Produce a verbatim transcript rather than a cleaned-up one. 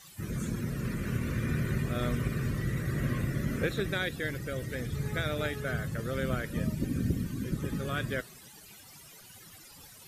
Um, this is nice here in the Philippines. It's kind of laid back. I really like it. It's, it's a lot different.